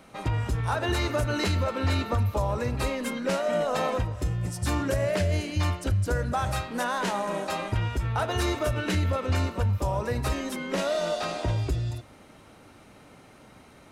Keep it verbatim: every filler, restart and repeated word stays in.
I believe, I believe, I believe I'm falling in love. It's too late to turn back now. I believe, I believe, I believe I'm falling in love.